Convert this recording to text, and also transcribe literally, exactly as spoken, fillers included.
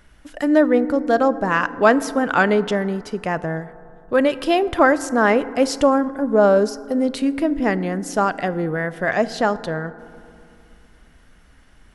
and the wrinkled little bat once went on a journey together. When it came towards night, a storm arose, and the two companions sought everywhere for a shelter.